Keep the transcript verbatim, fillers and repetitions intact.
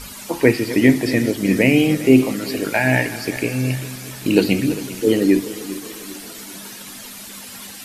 No, pues este, yo empecé en dos mil veinte con un celular y no sé qué, y los invito, vayan a YouTube.